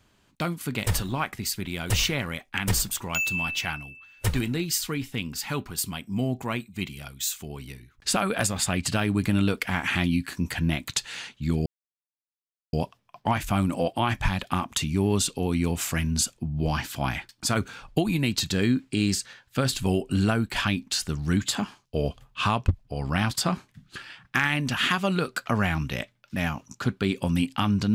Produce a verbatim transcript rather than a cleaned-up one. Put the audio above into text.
Don't forget to like this video, share it and subscribe to my channel. Doing these three things help us make more great videos for you. So as I say, today we're going to look at how you can connect your iPhone or iPad up to yours or your friend's Wi-Fi. So all you need to do is first of all locate the router or hub or router and have a look around it. Now, could be on the underneath